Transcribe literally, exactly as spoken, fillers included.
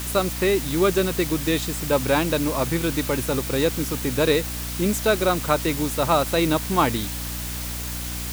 ಸಂಸ್ಥೆ ಯುವ ಜನತೆಗುದ್ದೇಶಿಸಿದ ಬ್ರ್ಯಾಂಡ್ ಅನ್ನು ಅಭಿವೃದ್ಧಿಪಡಿಸಲು ಪ್ರಯತ್ನಿಸುತ್ತಿದ್ದರೆ ಇನ್ಸ್ಟಾಗ್ರಾಂ ಖಾತೆಗೂ ಸಹ ಸೈನ್ ಅಪ್ ಮಾಡಿ.